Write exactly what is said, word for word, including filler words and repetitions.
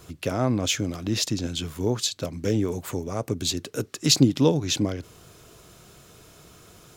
nationalistisch enzovoorts, dan ben je ook voor wapenbezit. Het is niet logisch, maar